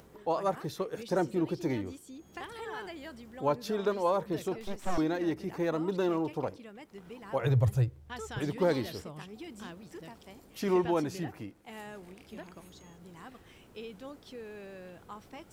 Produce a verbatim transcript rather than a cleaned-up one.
oo aad arkayso ixtiraamkii inuu ka tagayo waa jiil dhan oo aad arkayso kii ka weynaa iyo kii ka yara midna inuu turay oo cidi bartay cidi ku hagayso jiil walba waa nasiibkii Et donc, euh, en fait,